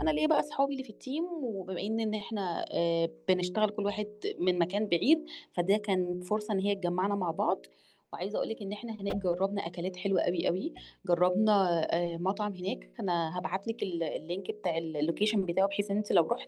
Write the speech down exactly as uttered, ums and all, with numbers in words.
انا ليا بقى اصحابي اللي في التيم، وبما ان ان احنا آه، بنشتغل كل واحد من مكان بعيد، فده كان فرصه ان هي تجمعنا مع بعض. وعايزه اقول لك ان احنا هناك جربنا اكلات حلوه قوي قوي. جربنا آه، مطعم هناك، انا هبعت لك اللينك بتاع اللوكيشن بتاعه، بحيث ان انت لو رحتي